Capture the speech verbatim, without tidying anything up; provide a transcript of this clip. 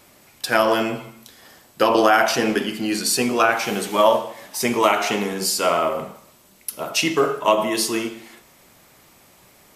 Talon, double action, but you can use a single action as well. Single action is uh, uh, cheaper, obviously.